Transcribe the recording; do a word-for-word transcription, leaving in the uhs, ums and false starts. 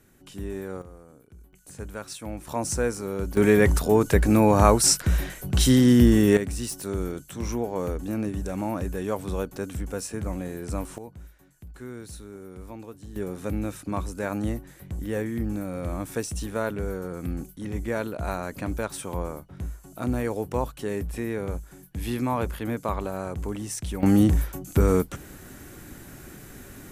qui est euh, cette version française de l'électro, techno, house, qui existe euh, toujours euh, bien évidemment. Et d'ailleurs, vous aurez peut-être vu passer dans les infos que ce vendredi euh, vingt-neuf mars dernier, il y a eu une, euh, un festival euh, illégal à Quimper sur euh, un aéroport qui a été euh, vivement réprimé par la police, qui ont mis euh,